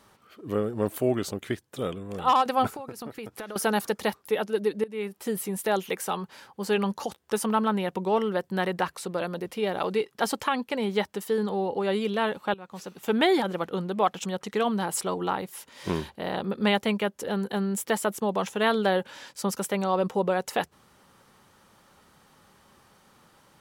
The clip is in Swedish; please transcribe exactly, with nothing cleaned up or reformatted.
Var det en fågel som kvittrade? Eller vad? Ja, det var en fågel som kvittrade och sen efter trettio, det, det, det är tidsinställt liksom. Och så är det någon kotte som ramlar ner på golvet när det är dags att börja meditera. Och det, alltså tanken är jättefin och, och jag gillar själva konceptet. För mig hade det varit underbart eftersom jag tycker om det här slow life. Mm. Eh, men jag tänker att en, en stressad småbarnsförälder som ska stänga av en påbörjad tvätt